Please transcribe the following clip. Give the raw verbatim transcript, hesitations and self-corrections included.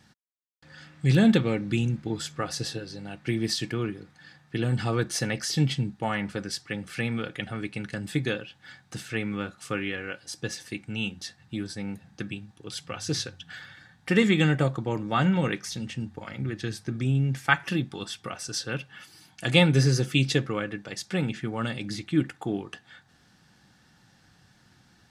We learned about bean post processors in our previous tutorial. We learned how it's an extension point for the Spring framework and how we can configure the framework for your specific needs using the bean post processor. Today we're going to talk about one more extension point, which is the bean factory post processor. Again, this is a feature provided by Spring if you want to execute code.